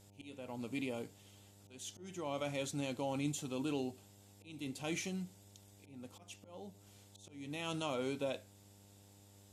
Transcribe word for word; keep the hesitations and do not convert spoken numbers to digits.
hear that on the video. The screwdriver has now gone into the little indentation in the clutch bell, so you now know that